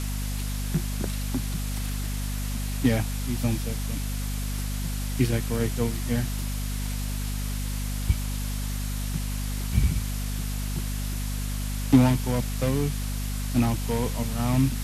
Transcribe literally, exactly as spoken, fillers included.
Yeah, he's on second. He's like right over here. You want to go up those, and I'll go around.